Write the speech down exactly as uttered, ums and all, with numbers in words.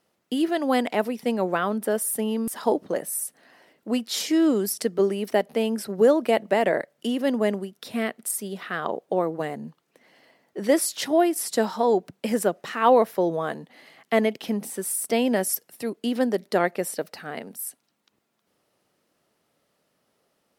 Even when everything around us seems hopeless, we choose to believe that things will get better even when we can't see how or when. This choice to hope is a powerful one, and it can sustain us through even the darkest of times.